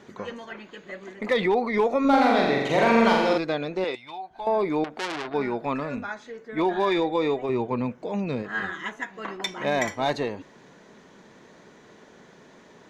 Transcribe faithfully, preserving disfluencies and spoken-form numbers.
이거. 이게 먹으니까 배불러. 그러니까 요 요것만 하면 돼. 계란은 안 넣어도 되는데 요거 요거 요거 요거는 요거 요거 요거 요거는 꼭 넣어야 돼. 아, 아삭거리고 맛. 예, 맞아요.